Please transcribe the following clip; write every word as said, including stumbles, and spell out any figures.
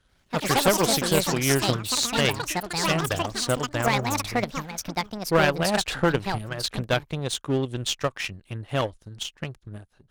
After several successful years on the stage, Sandow settled down in London, where I last heard of him as conducting a school of instruction in health and strength method.